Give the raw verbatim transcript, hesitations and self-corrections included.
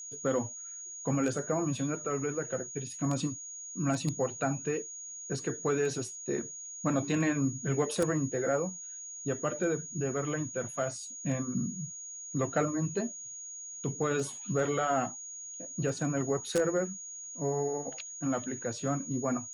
pero como les acabo de mencionar, tal vez la característica más, más importante es que puedes, este, bueno, tienen el web server integrado y aparte de, de ver la interfaz en, localmente, tú puedes verla ya sea en el web server o en la aplicación y bueno,